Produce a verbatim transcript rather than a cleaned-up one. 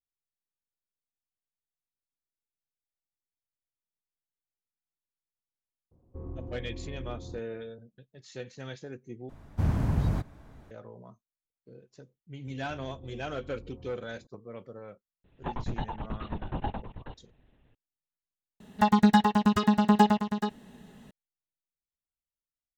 Ma poi nel cinema, se, se il cinema e serie T V è a Roma. Eh, cioè, Mi- Milano, Milano è per tutto il resto, però per, per il cinema è Roma. Cioè.